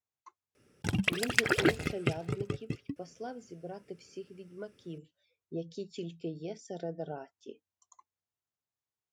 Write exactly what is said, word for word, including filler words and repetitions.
Він гукнув челядників й послав зібрати всіх відьмаків, які тільки є серед раті.